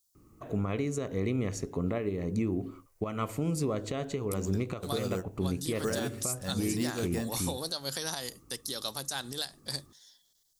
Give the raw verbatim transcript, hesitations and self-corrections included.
kumaliza elimu ya sekondari ya juu, wanafunzi wachache hulazimika kwenda kutumikia taifa J K T.